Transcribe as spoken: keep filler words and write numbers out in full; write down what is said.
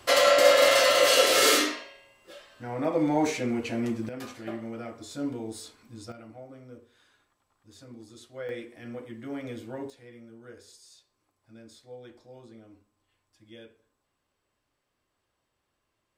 Now another motion which I need to demonstrate even without the cymbals is that I'm holding the, the cymbals this way, and what you're doing is rotating the wrists and then slowly closing them to get